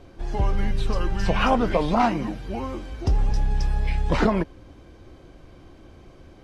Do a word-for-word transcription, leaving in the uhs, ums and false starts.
So how does the lion become the